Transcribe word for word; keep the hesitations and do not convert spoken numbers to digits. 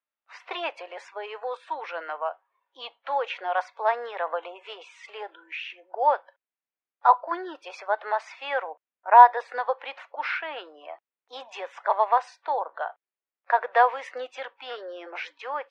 встретили своего суженого и точно распланировали весь следующий год, окунитесь в атмосферу радостного предвкушения и детского восторга, когда вы с нетерпением ждете,